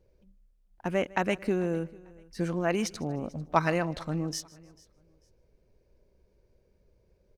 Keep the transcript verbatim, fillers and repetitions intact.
Avec avec, heu, ce journaliste, on on parlait entre nous.